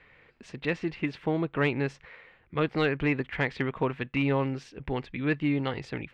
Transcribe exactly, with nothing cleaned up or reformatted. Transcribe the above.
suggested his former greatness, most notably the tracks he recorded for Dion's Born to Be With You, nineteen seventy-four,